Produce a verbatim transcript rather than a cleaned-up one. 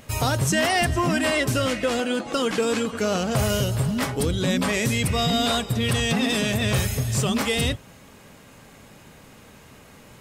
अच्छे बुरे दो डोरू तो डोरू का बोले मेरी बाटने संगे